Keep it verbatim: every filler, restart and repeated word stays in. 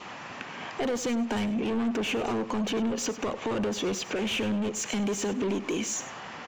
At the same time, we want to show our continued support for those with special needs and disabilities.